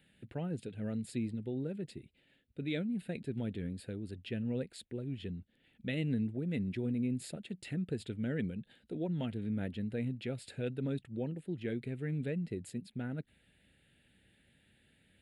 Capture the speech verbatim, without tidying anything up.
surprised at her unseasonable levity, but the only effect of my doing so was a general explosion, men and women joining in such a tempest of merriment that one might have imagined they had just heard the most wonderful joke ever invented since man